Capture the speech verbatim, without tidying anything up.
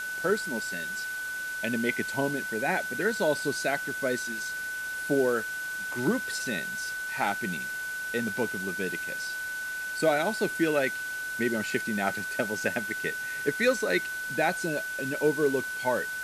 personal sins and to make atonement for that, but there's also sacrifices for group sins happening in the book of Leviticus. So I also feel like, maybe I'm shifting now to devil's advocate, it feels like that's a, an overlooked part